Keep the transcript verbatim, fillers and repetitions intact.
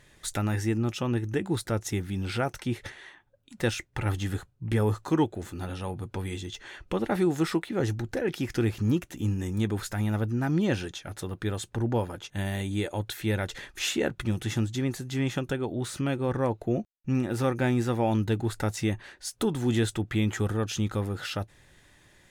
W Stanach Zjednoczonych degustacje win rzadkich i też prawdziwych białych kruków, należałoby powiedzieć, potrafił wyszukiwać butelki, których nikt inny nie był w stanie nawet namierzyć, a co dopiero spróbować e, je otwierać. W sierpniu tysiąc dziewięćset dziewięćdziesiątego ósmego roku zorganizował on degustację stu dwudziestu pięciu rocznikowych szat.